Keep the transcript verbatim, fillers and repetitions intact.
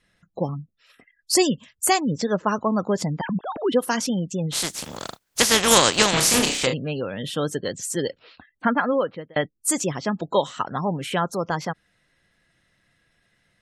光。所以在你这个发光的过程当中，我就发现一件事情了，就是如果用心理学里面有人说这个是常常如果觉得自己好像不够好，然后我们需要做到像